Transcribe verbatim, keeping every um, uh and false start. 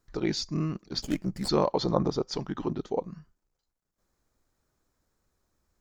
Dresden ist wegen dieser Auseinandersetzung gegründet worden.